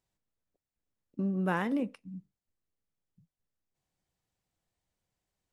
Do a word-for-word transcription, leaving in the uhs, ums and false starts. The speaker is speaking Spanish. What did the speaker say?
Vale.